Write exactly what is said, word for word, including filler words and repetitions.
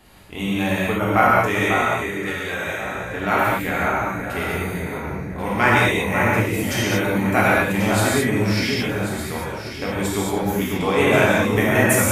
in quella parte del, dell'Africa che ormai è anche difficile da commentare perché non si vede un'uscita da questo conflitto e la dipendenza